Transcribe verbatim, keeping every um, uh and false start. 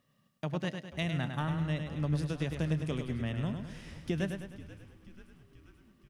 Οπότε, ένα, αν νομίζετε ότι αυτό είναι δικαιολογημένο. Και δεύτερο.